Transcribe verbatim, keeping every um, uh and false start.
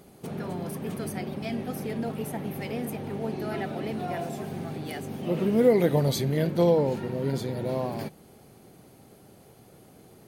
estos, estos alimentos, siendo esas diferencias que hubo y toda la polémica en los últimos días? Lo primero, el reconocimiento, como bien señalaba